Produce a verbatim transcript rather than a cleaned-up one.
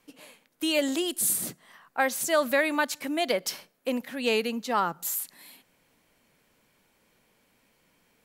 the elites are still very much committed in creating jobs.